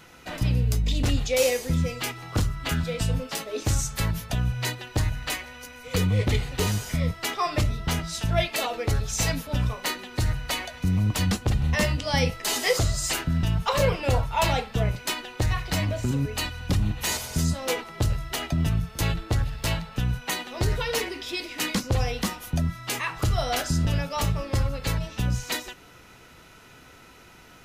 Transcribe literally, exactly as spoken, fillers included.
P B J everything. P B J someone's face. Comedy. Straight comedy. Simple comedy. And like, this is, I don't know, I like bread. Fact number three. So, I'm kind of the kid who is like, at first, when I got home, I was like,